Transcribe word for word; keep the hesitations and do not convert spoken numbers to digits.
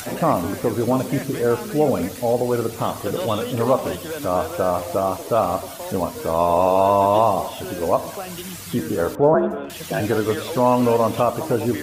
tongue, because we want to keep the air flowing all the way to the top. We don't want it interrupted. Da, da, da, da. We want da. If you go up, keep the air flowing, and get a good strong note on top, because you've